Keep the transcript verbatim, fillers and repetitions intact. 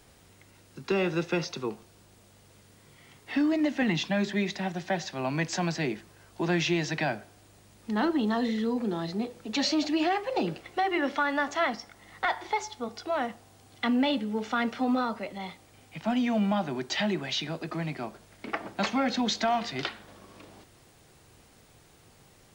The day of the festival. Who in the village knows we used to have the festival on Midsummer's Eve all those years ago? Nobody knows who's organising it. It just seems to be happening. Maybe we'll find that out at the festival tomorrow. And maybe we'll find poor Margaret there. If only your mother would tell you where she got the Grinagog. That's where it all started.